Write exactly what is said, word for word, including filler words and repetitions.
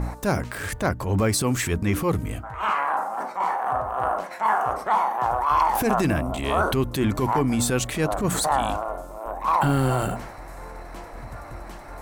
Tak, tak, obaj są w świetnej formie. Ferdynandzie, to tylko komisarz Kwiatkowski. A...